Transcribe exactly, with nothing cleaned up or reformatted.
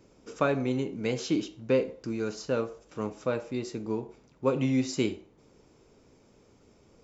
five minute message back to yourself from five years ago what do you say